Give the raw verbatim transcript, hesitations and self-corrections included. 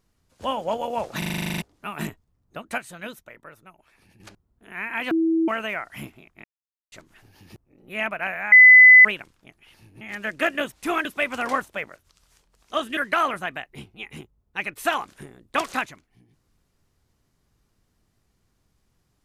Whoa, whoa, whoa, whoa. No, don't touch the newspapers, no. I just where they are. Yeah, but I, I read them. And they're good news. two hundred newspapers are worth papers. Those are dollars, I bet. I can sell them. Don't touch them.